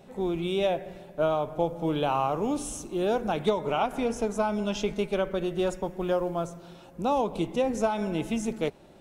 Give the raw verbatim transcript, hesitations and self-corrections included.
kurie e, populiarūs ir na, geografijos egzamino šiek tiek yra padidėjęs populiarumas, na, o kiti egzaminai fizikai.